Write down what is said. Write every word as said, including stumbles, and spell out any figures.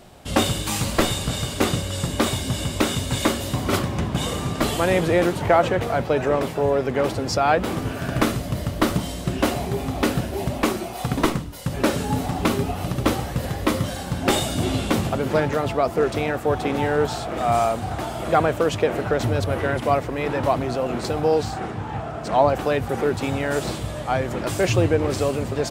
My name is Andrew Tkachuk. I play drums for The Ghost Inside. I've been playing drums for about thirteen or fourteen years. Uh, got my first kit for Christmas. My parents bought it for me. They bought me Zildjian cymbals. It's all I've played for thirteen years. I've officially been with Zildjian for this